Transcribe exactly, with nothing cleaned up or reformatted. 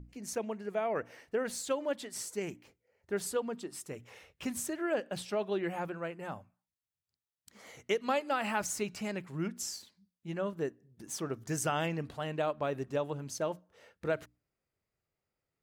seeking someone to devour. There is so much at stake. There's so much at stake. Consider a, a struggle you're having right now. It might not have satanic roots, you know, that, that sort of designed and planned out by the devil himself, but I